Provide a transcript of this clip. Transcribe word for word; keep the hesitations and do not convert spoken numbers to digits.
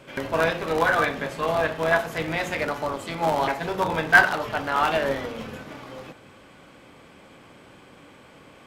Un proyecto que bueno, que empezó después de hace seis meses que nos conocimos haciendo un documental a los carnavales de